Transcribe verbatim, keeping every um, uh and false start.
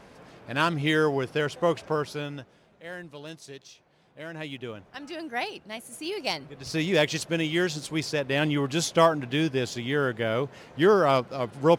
And I'm here with their spokesperson, Erin Valencic. Erin, how you doing? I'm doing great. Nice to see you again. Good to see you. Actually, it's been a year since we sat down. You were just starting to do this a year ago. You're a, a real